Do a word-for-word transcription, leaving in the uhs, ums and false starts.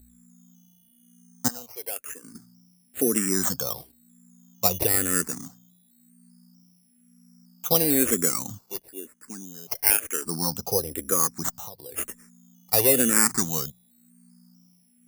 An Introduction, Forty Years Ago, by John Irving. Twenty years ago, which was twenty years after The World According to Garp was published, I wrote an afterword